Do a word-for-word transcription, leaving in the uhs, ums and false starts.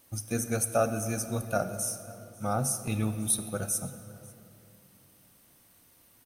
desgastadas e esgotadas, mas ele ouviu seu coração.